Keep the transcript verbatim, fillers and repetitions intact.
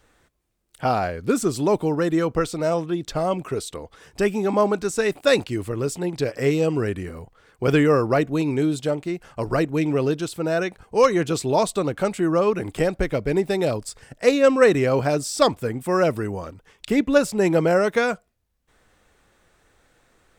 Hi, this is local radio personality Tom Crystal, taking a moment to say thank you for listening to A M Radio. Whether you're a right-wing news junkie, a right-wing religious fanatic, or you're just lost on a country road and can't pick up anything else, A M Radio has something for everyone. Keep listening, America!